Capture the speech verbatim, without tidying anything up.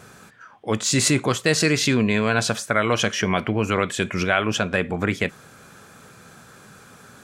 Ότι στις είκοσι τέσσερις Ιουνίου ένας Αυστραλός αξιωματούχος ρώτησε τους Γάλλους αν τα υποβρύχια